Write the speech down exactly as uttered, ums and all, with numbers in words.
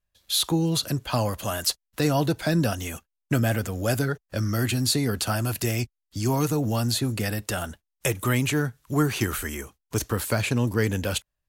Schools and power plants, they all depend on you. No matter the weather, emergency, or time of day, you're the ones who get it done. At Grainger, we're here for you with professional-grade industrial